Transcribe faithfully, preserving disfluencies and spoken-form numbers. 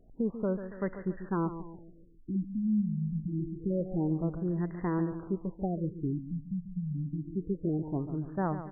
He first frisked himself, and assured him that he had found a cheap establishment, and he began for himself.